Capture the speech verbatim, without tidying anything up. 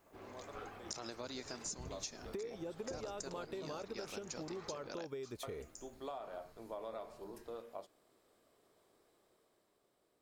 Tra le varie canzoni c'è anche તે યજ્ઞ યાગ માટે માર્ગદર્શન પૂરું પાડતો વેદ છે. Dublarea în valoare absolută a